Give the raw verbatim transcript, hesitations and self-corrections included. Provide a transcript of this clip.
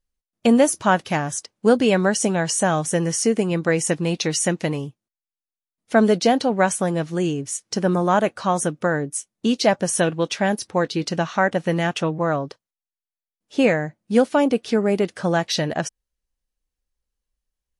In this podcast, we'll be immersing ourselves in the soothing embrace of nature's symphony. From the gentle rustling of leaves to the melodic calls of birds, each episode will transport you to the heart of the natural world. Here, you'll find a curated collection of